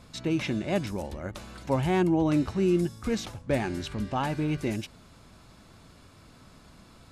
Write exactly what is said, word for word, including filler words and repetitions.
Station Edge Roller for hand-rolling clean, crisp bends from five eighths inch